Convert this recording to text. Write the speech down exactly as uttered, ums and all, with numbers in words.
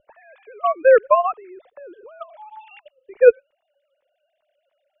on their bodies as well. Because